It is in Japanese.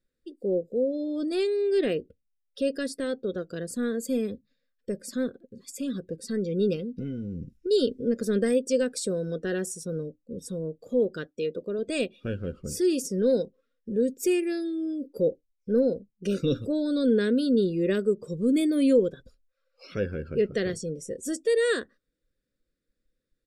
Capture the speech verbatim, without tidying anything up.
結構ごねんぐらい経過した後だからせんはっぴゃくさんじゅうにねんに、うん、なんかその第一楽章をもたらすその、その効果っていうところで、はいはいはい、スイスのルツェルン湖の月光の波に揺らぐ小舟のようだと言ったらしいんです。そしたら